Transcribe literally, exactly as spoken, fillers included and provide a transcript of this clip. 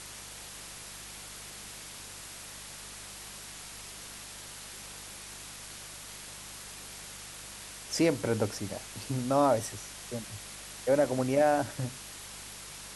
Siempre tóxica. No a veces, siempre. Es una comunidad